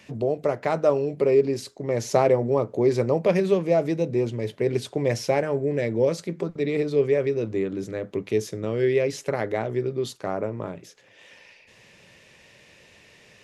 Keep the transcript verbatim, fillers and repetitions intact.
bom para cada um, para eles começarem alguma coisa, não para resolver a vida deles, mas para eles começarem algum negócio que poderia resolver a vida deles, né? Porque senão eu ia estragar a vida dos caras mais.